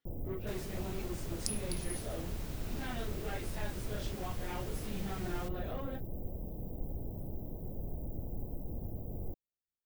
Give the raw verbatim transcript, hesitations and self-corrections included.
replaced him when he was a teenager, so he kind of like has a special walk, and I would see him and I was like, oh, that